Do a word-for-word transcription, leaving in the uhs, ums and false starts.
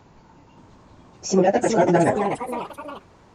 Симулятор прыжка на